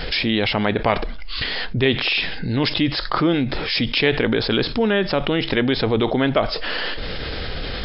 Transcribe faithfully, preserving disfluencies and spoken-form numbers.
și așa mai departe. Deci, nu știți când și ce trebuie să le spuneți, atunci trebuie să vă documentați.